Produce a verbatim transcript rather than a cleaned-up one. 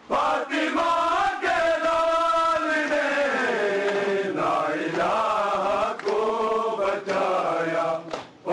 फातिमा के लाल ने ला इलाहा को बचाया।